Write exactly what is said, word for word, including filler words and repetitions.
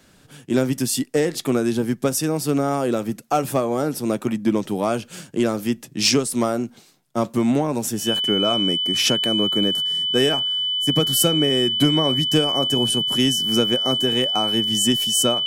Il invite aussi Edge, qu'on a déjà vu passer dans Sonar. Il invite Alpha One, son acolyte de l'entourage. Il invite Jossman, un peu moins dans ces cercles-là, mais que chacun doit connaître. D'ailleurs, c'est pas tout ça, mais demain, huit heures, interro surprise. Vous avez intérêt à réviser Fissa.